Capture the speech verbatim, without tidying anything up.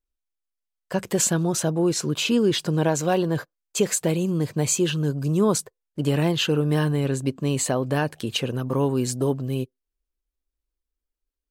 Как-то само собой случилось, что на развалинах тех старинных насиженных гнезд, где раньше румяные разбитные солдатки и чернобровые сдобные